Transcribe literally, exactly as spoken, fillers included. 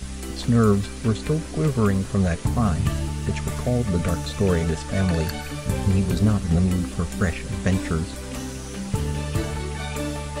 Its nerves were still quivering from that crime, which recalled the dark story of his family, and he was not in the mood for fresh adventures.